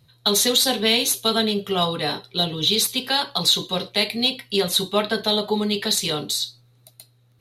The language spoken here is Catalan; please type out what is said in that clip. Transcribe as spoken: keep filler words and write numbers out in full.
Els seus serveis poden incloure la logística, el suport tècnic i el suport de telecomunicacions.